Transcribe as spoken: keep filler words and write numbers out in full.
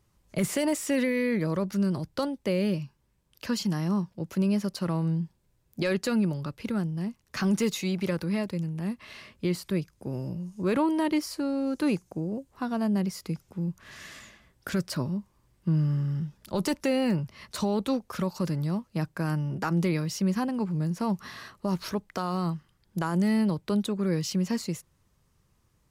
에스엔에스를 여러분은 어떤 때에 켜시나요? 오프닝에서처럼 열정이 뭔가 필요한 날, 강제 주입이라도 해야 되는 날일 수도 있고, 외로운 날일 수도 있고, 화가 난 날일 수도 있고. 그렇죠. 음, 어쨌든 저도 그렇거든요. 약간 남들 열심히 사는 거 보면서 와, 부럽다. 나는 어떤 쪽으로 열심히 살 수